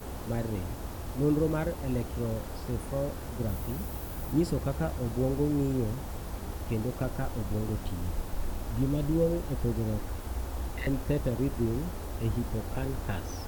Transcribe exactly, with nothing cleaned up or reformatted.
Mar rem. Nonro mar electroencephalography nyiso kaka obwongo ng'iyo kendo kaka obwongo tiyo. Gima duong' e pogruok en theta rhythm e hippocampus.